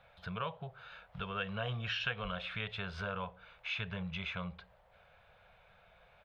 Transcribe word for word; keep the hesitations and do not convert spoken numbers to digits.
w tym roku do bodaj najniższego na świecie zero przecinek siedemdziesiąt